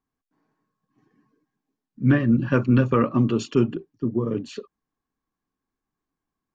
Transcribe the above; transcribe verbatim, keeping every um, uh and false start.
Men have never understood the words.